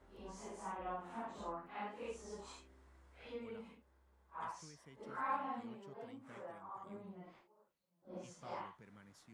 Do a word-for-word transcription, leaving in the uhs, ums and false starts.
You can sit side on the front door and faces a period. Esto es Hechos veintiocho, treinta y treinta y uno. Y Pablo permaneció